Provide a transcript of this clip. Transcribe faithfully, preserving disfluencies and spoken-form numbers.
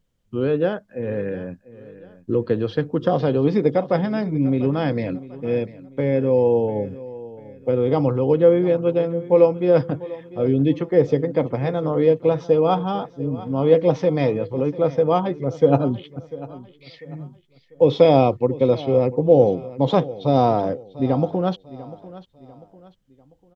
Estuve allá. Eh, lo que yo sí he escuchado, o sea, yo visité Cartagena en mi luna de miel, eh, pero, pero digamos, luego ya viviendo allá en Colombia, había un dicho que decía que en Cartagena no había clase baja, no había clase media, solo hay clase baja y clase alta. O sea, porque la ciudad como, no sé, o sea, digamos que una